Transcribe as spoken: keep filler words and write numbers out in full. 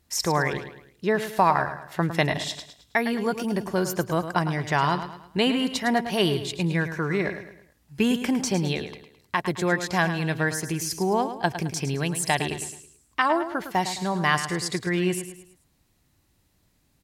Story. You're far from finished. Are you looking to close the book on your job? Maybe turn a page in your career. Be continued at the Georgetown University School of Continuing Studies. Our professional master's degrees